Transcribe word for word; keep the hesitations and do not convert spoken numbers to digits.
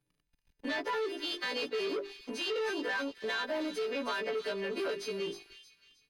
నదాలికి అనే పేరు జీవనంగా నాదాల జమ్మి మాండలికం నుండి వచ్చింది.